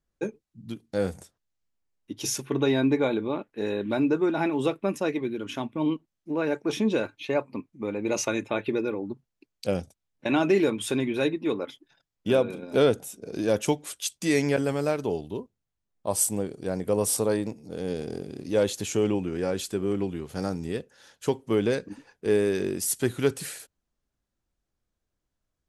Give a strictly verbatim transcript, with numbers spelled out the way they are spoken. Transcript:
Du- Evet. iki sıfırda yendi galiba. Ee, ben de böyle hani uzaktan takip ediyorum. Şampiyonluğa yaklaşınca şey yaptım. Böyle biraz hani takip eder oldum. Evet. Fena değil ya. Bu sene güzel gidiyorlar. Ya bu- Ee, evet ya çok ciddi engellemeler de oldu. Aslında yani Galatasaray'ın e, ya işte şöyle oluyor ya işte böyle oluyor falan diye çok böyle e, spekülatif